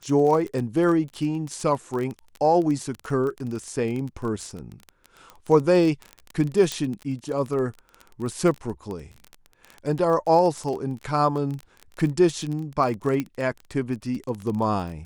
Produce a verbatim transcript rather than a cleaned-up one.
joy, and very keen suffering always occur in the same person, for they condition each other reciprocally, and are also in common conditioned by great activity of the mind.